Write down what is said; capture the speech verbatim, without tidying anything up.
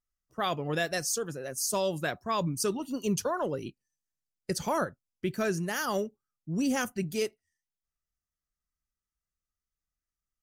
problem or that, that service that, that solves that problem. So looking internally, it's hard because now we have to get